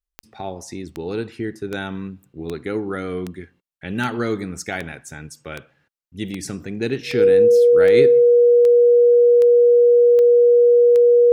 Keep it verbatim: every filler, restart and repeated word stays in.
policies? Will it adhere to them? Will it go rogue? And not rogue in the Skynet sense, but give you something that it shouldn't, right?